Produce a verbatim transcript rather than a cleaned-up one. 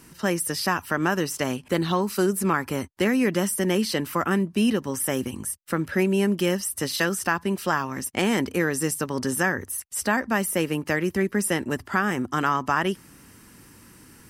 place to shop for Mother's Day than Whole Foods Market. They're your destination for unbeatable savings, from premium gifts to show-stopping flowers and irresistible desserts. Start by saving thirty-three percent with Prime on all body